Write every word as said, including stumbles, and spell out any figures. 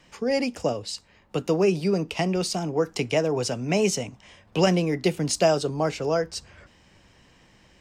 Pretty close, but the way you and Kendo-san worked together was amazing, blending your different styles of martial arts.